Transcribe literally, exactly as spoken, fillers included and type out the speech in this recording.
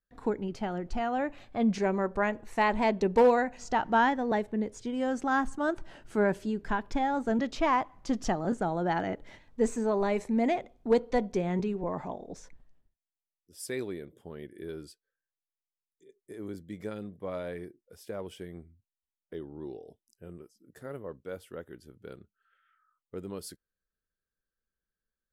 Courtney Taylor-Taylor and drummer Brent Fathead DeBoer stopped by the Life Minute Studios last month for a few cocktails and a chat to tell us all about it. This is a Life Minute with the Dandy Warhols. The salient point is it was begun by establishing a rule, and kind of our best records have been, or the most